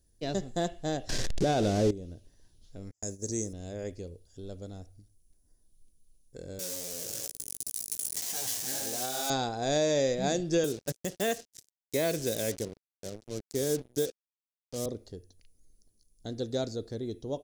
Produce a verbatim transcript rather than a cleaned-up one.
لا لا هينا محذرين عقل الا بناتنا. لا اي انجل قارجة عقل كد اركد انجل قارجة وكريه توقع